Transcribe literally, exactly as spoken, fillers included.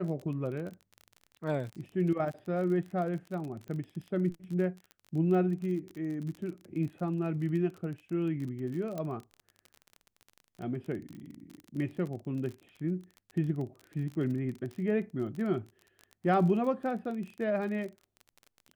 okulları, Evet. işte üniversiteler vesaire falan var. Tabii sistem içinde bunlardaki e, bütün insanlar birbirine karıştırıyor gibi geliyor ama yani mesela e, meslek okulundaki kişinin fizik oku, fizik bölümüne gitmesi gerekmiyor, değil mi? Ya buna bakarsan işte hani